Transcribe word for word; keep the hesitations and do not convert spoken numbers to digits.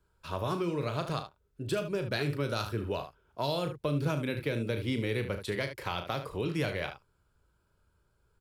ہوا میں اڑ رہا تھا جب میں بینک میں داخل ہوا اور پندرہ منٹ کے اندر ہی میرے بچے کا کھاتہ کھول دیا گیا۔